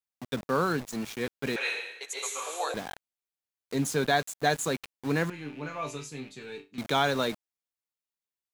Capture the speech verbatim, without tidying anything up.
the birds and shit, but it, it's before that. And so that's that's like whenever you whenever I was listening to it, you gotta like